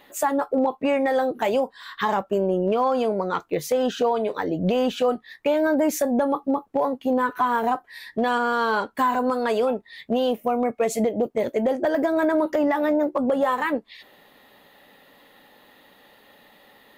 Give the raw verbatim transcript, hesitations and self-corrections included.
Sana umappear na lang kayo. Harapin ninyo yung mga accusation, yung allegation. Kaya nga guys, sandamakmak po ang kinakaharap na karma ngayon ni former President Duterte. Dahil talaga nga naman kailangan niyang pagbayaran.